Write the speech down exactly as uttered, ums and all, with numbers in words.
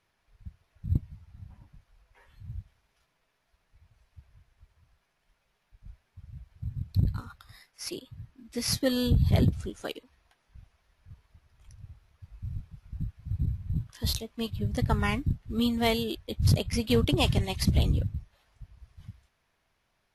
Ah, see, this will helpful for you. First let me give the command. Meanwhile it's executing, I can explain you.